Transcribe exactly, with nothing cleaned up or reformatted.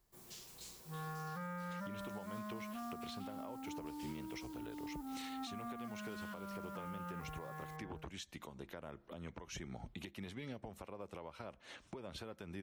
Y en estos momentos representan a ocho establecimientos hoteleros. Si no queremos que desaparezca totalmente nuestro atractivo turístico de cara al año próximo y que quienes vienen a Ponferrada a trabajar puedan ser atendidos